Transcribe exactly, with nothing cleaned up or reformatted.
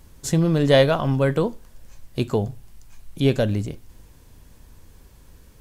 उसी में मिल जाएगा अम्बर्टो इको, ये कर लीजिए।